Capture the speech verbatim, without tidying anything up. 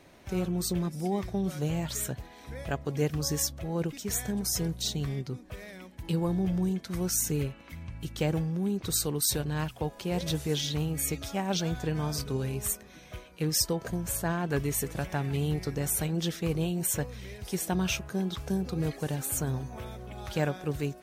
termos uma boa conversa, para podermos expor o que estamos sentindo. Eu amo muito você e quero muito solucionar qualquer divergência que haja entre nós dois. Eu estou cansada desse tratamento, dessa indiferença que está machucando tanto meu coração. Quero aproveitar